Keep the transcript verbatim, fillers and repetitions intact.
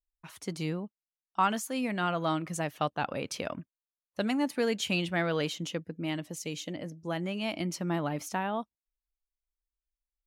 have to do. Honestly, you're not alone because I felt that way too. Something that's really changed my relationship with manifestation is blending it into my lifestyle.